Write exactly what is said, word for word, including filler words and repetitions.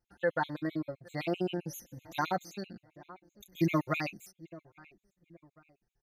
by the name of James Dobson, you know, writes,